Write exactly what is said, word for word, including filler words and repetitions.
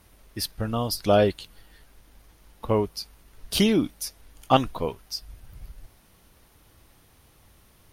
is pronounced like, quote, "cute", unquote.